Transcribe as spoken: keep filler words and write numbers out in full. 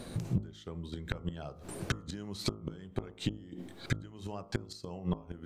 deixamos encaminhado. Pedimos também para que pedimos uma atenção na revisão